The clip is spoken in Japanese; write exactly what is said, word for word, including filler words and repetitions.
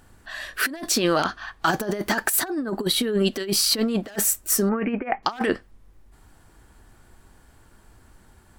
船賃は後でたくさんのご祝儀と一緒に出すつもりである。